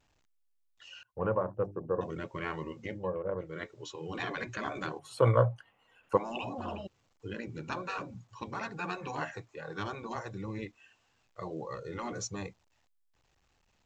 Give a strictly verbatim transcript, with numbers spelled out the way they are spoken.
ونبعت ناس تتدرب هناك ونعمل ونجيب ونعمل مراكب وصالون ونعمل الكلام ده، وخصوصا ان فالموضوع غريب جدا. ده, ده خد بالك ده بند واحد، يعني ده بند واحد اللي هو ايه، او اللي هو الاسماك.